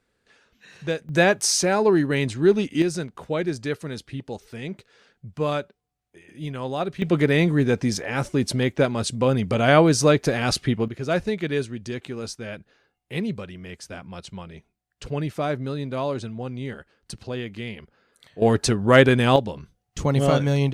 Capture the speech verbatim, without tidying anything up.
that that salary range really isn't quite as different as people think. But, you know, a lot of people get angry that these athletes make that much money. But I always like to ask people, because I think it is ridiculous that anybody makes that much money, twenty-five million dollars in one year to play a game or to write an album. twenty-five well, million